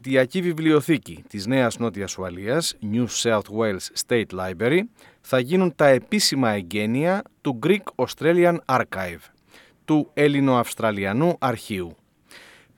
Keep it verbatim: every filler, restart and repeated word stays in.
Η Πολιτιακή Βιβλιοθήκη της Νέας Νότιας Ουαλίας, New South Wales State Library, θα γίνουν τα επίσημα εγγένεια του Greek Australian Archive, του Έλληνο-Αυστραλιανού αρχείου.